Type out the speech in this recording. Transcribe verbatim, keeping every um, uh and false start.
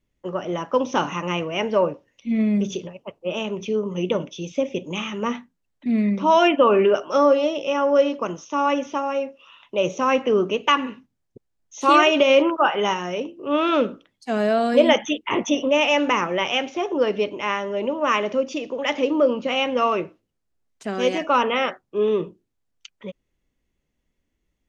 gọi là công sở hàng ngày của em rồi. Ừ. Vì chị nói thật với em chứ mấy đồng chí sếp Việt Nam á, ừ. thôi rồi Lượm ơi ấy, eo ơi còn soi soi để soi từ cái tăm soi Khiếp. Đến gọi là ấy. Ừ. Trời ơi. Nên là chị à, chị nghe em bảo là em xếp người Việt à người nước ngoài là thôi chị cũng đã thấy mừng cho em rồi. Trời thế à. Thế còn á, ừ.